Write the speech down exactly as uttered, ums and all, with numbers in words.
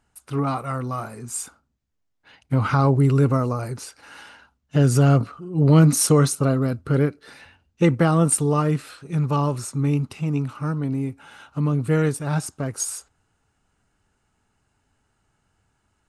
throughout our lives, you know, how we live our lives. As uh, one source that I read put it, a balanced life involves maintaining harmony among various aspects